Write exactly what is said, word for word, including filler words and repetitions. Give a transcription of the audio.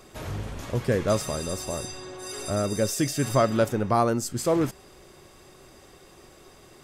Okay, that's fine, that's fine. Uh, we got six fifty-five left in the balance. We start with